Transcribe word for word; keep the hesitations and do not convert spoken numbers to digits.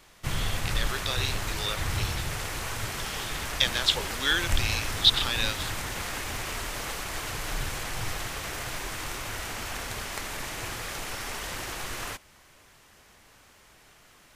in everybody you will ever meet. And that's what we're to be, is kind of